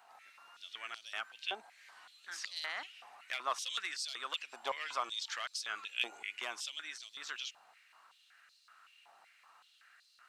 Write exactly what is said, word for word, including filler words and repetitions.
Another one out of Appleton. Okay. So, yeah, no, some of these, uh, you look at the doors on these trucks, and uh, again, some of these, no, these are just